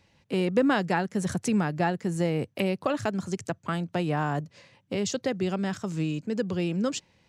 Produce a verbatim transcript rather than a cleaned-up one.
במעגל כזה, חצי מעגל כזה, כל אחד מחזיק את הפיינט ביד, שותה בירה מהחבית, מדברים,